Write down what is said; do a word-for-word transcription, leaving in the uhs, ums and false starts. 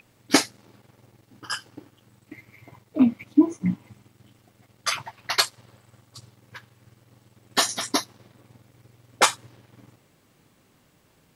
え、できますね。